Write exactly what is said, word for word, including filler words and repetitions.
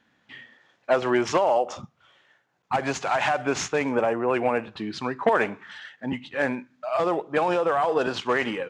As a result, I just I had this thing that I really wanted to do some recording, and you and other the only other outlet is radio.